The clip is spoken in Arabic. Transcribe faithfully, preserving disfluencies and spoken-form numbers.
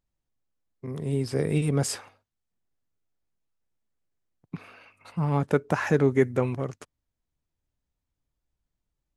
ايه زي ايه مثلا؟ اه، تتح حلو جدا برضه.